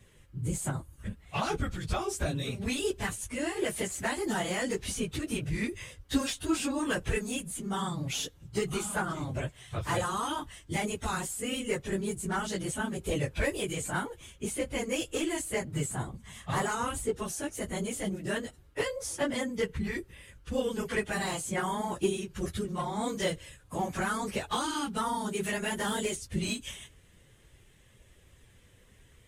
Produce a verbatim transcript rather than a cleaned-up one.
décembre. Ah, un peu plus tard cette année. Oui, parce que le Festival de Noël, depuis ses tout débuts, touche toujours le premier dimanche de décembre. Ah, okay. Alors, l'année passée, le premier dimanche de décembre était le premier décembre et cette année est le sept décembre. Ah. Alors, c'est pour ça que cette année, ça nous donne une semaine de plus pour nos préparations et pour tout le monde comprendre que, ah bon, on est vraiment dans l'esprit.